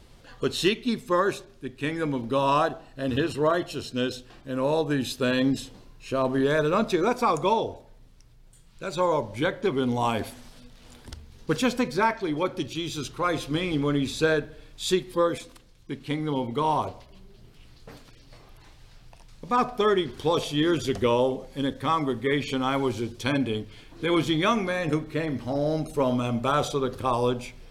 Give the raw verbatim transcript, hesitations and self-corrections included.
But seek ye first the kingdom of God and his righteousness, and all these things shall be added unto you. That's our goal. That's our objective in life. But just exactly what did Jesus Christ mean when he said, seek first the kingdom of God? About thirty plus years ago, in a congregation I was attending, there was a young man who came home from Ambassador College